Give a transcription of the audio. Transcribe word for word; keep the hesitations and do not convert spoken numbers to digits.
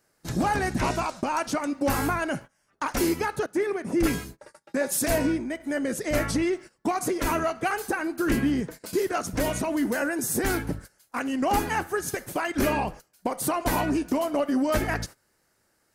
Well, it have a badge on boy, man. Uh, he got to deal with he. They say he nickname is A G, cause he arrogant and greedy. He does boast how he wearing silk, and he know every stick fight law, but somehow he don't know the word X.